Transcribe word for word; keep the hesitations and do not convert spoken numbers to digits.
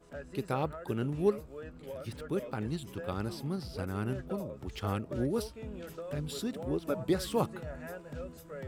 کتاب کٕنن وول یتھ پٲٹھۍ پننس دکانس منٛز زنانن کن وچھان اوس تمہ سۭتۍ گوس بہٕ بے سۄکھ۔